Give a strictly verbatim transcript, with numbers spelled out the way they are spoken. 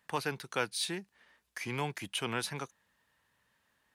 퍼센트까지 귀농 귀촌을 생각